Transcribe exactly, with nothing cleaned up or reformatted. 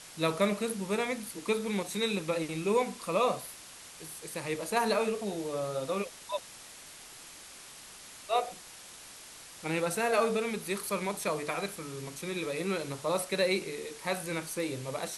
لو كانوا كسبوا بيراميدز وكسبوا الماتشين اللي باقيين لهم خلاص، س- س- هيبقى سهل قوي يروحوا آه، دوري الابطال. بالظبط. كان هيبقى سهل قوي بيراميدز يخسر ماتش او يتعادل في الماتشين اللي باقيين له، لانه خلاص كده ايه اتهز نفسيا، ما بقاش